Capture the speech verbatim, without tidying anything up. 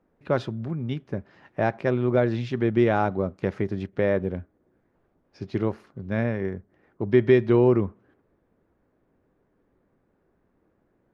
que eu acho bonita é aquele lugar de a gente beber água, que é feito de pedra. Você tirou, né? O bebedouro.